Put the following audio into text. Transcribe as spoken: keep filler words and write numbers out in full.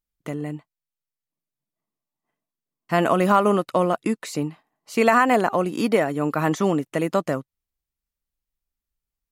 ihmettellen. Hän oli halunnut olla yksin, sillä hänellä oli idea, jonka hän suunnitteli toteuttaa.